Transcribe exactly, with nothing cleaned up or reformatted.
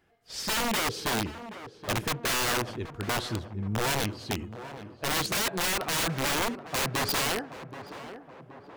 single seed. But if it dies, it produces many seeds. And is that not our dream, our desire?